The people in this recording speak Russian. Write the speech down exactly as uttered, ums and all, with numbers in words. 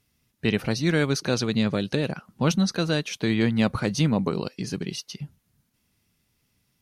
Перефразируя высказывание Вольтера, можно сказать, что ее необходимо было изобрести.